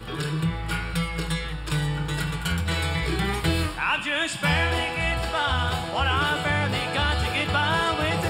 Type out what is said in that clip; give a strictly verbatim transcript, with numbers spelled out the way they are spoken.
I've just barely get by what I barely got to get by with